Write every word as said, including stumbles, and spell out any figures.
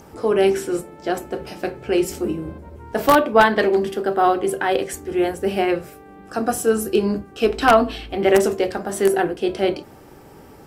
Codex is just the perfect place for you. The fourth one that I'm going to talk about is iExperience. They have campuses in Cape Town and the rest of their campuses are located